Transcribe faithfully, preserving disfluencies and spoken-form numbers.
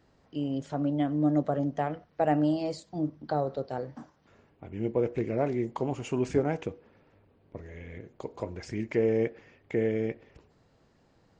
y familia monoparental, para mí es un caos total. ¿A mí me puede explicar alguien cómo se soluciona esto? Porque con decir que, que